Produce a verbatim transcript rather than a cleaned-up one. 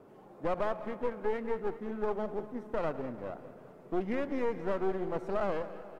जब आप टिकट देंगे तो तीन लोगों को किस तरह देंगे? तो ये भी एक जरूरी मसला है।